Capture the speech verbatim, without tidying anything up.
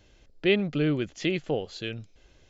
Bin blue with T four soon.